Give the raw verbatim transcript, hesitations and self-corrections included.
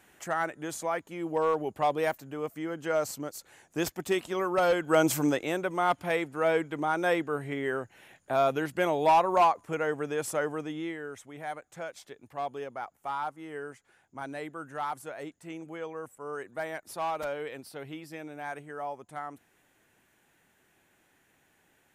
trying it just like you were. We'll probably have to do a few adjustments. This particular road runs from the end of my paved road to my neighbor here. Uh, there's been a lot of rock put over this over the years. We haven't touched it in probably about five years. My neighbor drives an eighteen wheeler for Advance Auto, and so he's in and out of here all the time.